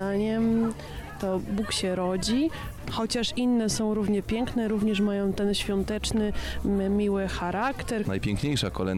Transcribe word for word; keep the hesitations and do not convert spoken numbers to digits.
Zdaniem to Bóg się rodzi, chociaż inne są równie piękne, również mają ten świąteczny, miły charakter. Najpiękniejsza kolęda